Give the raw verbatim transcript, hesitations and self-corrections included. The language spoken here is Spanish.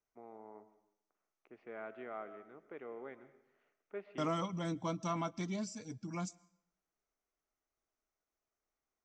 como que sea llevable, ¿no? Pero bueno, pues sí. Pero en cuanto a materias, eh, ¿tú las